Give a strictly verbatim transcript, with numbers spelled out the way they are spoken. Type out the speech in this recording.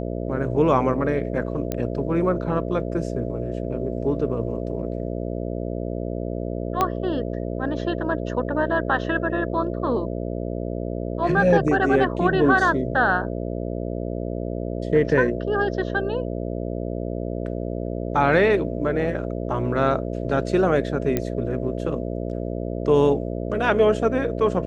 মানে হলো আমার মানে এখন এত পরিমাণ খারাপ লাগতেছে মানে সেটা আমি বলতে পারবো না তোমাকে। রোহিত, মানে সেই তোমার ছোটবেলার পাশের বাড়ির বন্ধু? তোমরা তো হ্যাঁ একবারে দিদি, মানে আর কি হরিহর বলছি, আত্মা। আচ্ছা, সেটাই। কি হয়েছে শুনি। আরে মানে আমরা যাচ্ছিলাম একসাথে স্কুলে বুঝছো তো, মানে আমি ওর সাথে তো সব